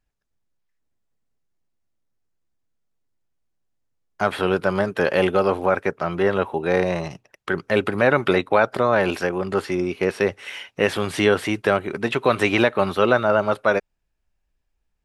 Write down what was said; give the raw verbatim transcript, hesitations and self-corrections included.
Absolutamente. El God of War que también lo jugué. prim- El primero en Play cuatro, el segundo sí dije ese es un sí o sí. Tengo que... De hecho, conseguí la consola nada más para